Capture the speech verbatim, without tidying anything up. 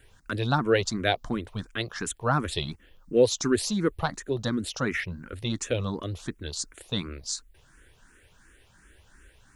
and elaborating that point with anxious gravity was to receive a practical demonstration of the eternal unfitness of things.